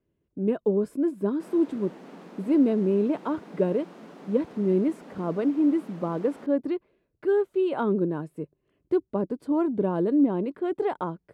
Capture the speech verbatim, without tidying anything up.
مےٚ اوس نہٕ زانٛہہ سوٗنٛچمت ز مےٚ میلہ اکھ گرٕ یتھ میٲنس خوابن ہٕنٛدس باغس خٲطرٕ کٲفی آنگن آسہ، تہٕ پتہٕ ژھور درالن میانہ خٲطرٕ اکھ۔